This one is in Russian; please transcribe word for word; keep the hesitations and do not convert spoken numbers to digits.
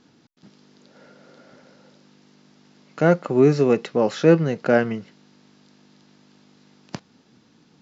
как вызвать волшебный камень